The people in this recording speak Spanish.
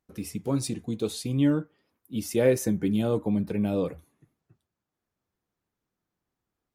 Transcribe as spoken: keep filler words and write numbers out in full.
Participó en circuitos senior y se ha desempeñado como entrenador.